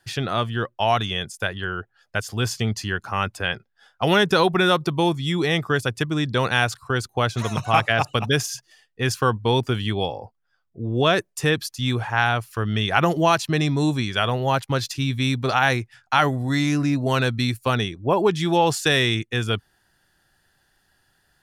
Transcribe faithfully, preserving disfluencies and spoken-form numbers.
of your audience that you're that's listening to your content. I wanted to open it up to both you and Chris. I typically don't ask Chris questions on the podcast, but this is for both of you all. What tips do you have for me? I don't watch many movies. I don't watch much T V, but I I really want to be funny. What would you all say is a